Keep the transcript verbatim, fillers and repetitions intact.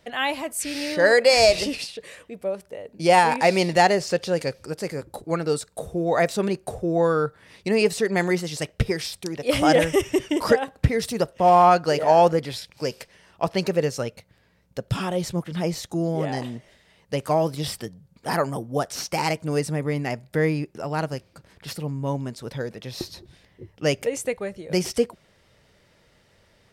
And I had seen you. Sure did. We both did. Yeah, I mean that is such like a that's like a one of those core. I have so many core. You know, you have certain memories that just like pierce through the clutter, yeah. cr- pierce through the fog, like yeah. all the just like I'll think of it as like the pot I smoked in high school, yeah. and then like all just the I don't know what static noise in my brain. I have very a lot of like just little moments with her that just like they stick with you. They stick.